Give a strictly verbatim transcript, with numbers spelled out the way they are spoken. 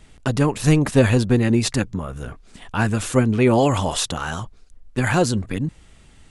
I don't think there has been any stepmother, either friendly or hostile. There hasn't been.